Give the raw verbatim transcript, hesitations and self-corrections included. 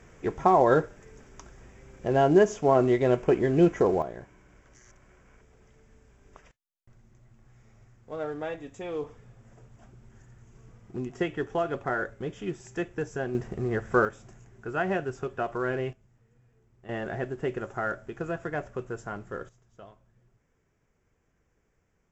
your power, and on this one you're going to put your neutral wire. I want to remind you too, when you take your plug apart, make sure you stick this end in here first, because I had this hooked up already and I had to take it apart because I forgot to put this on first. So